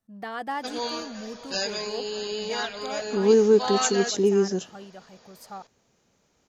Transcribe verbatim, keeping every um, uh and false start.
दादाजी को मोटो को रोग डाक्टर Вы выключили телевизор. भइरहेको छ।